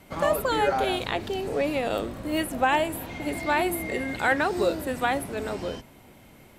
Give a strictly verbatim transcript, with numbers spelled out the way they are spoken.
That's why I can't, I can't with him. His vice, his vice is our notebooks. His vice is a notebook.